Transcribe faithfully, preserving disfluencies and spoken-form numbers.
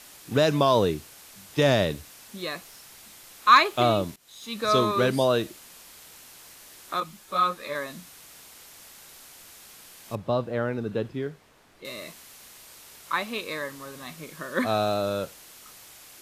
Red Molly, dead. Yes. I think um, she goes so Red Molly above Eren. Above Eren in the dead tier? Yeah. I hate Eren more than I hate her. Uh,